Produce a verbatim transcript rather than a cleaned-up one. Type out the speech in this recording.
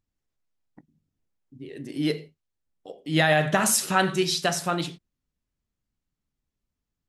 Die, die, ja, ja, das fand ich, das fand ich